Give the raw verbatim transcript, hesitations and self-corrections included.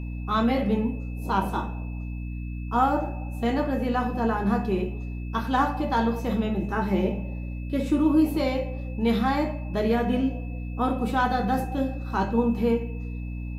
आमिर बिन सासा। और ज़ैनब रज़ियल्लाहु तआला अन्हा के अखलाक के ताल्लुक से हमें मिलता है कि शुरू हुई से निहायत दरिया दिल और कुशादा दस्त खातून थे।